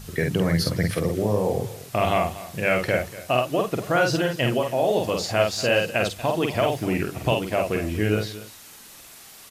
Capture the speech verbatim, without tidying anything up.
doing something for the world. Uh-huh. Yeah, okay. Uh, what the president and what all of us have said as public health leaders, public health leaders, you hear this?